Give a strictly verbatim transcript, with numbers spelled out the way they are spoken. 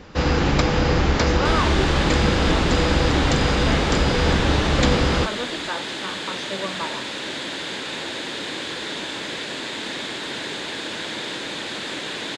per dedicar-se al seu embaràs.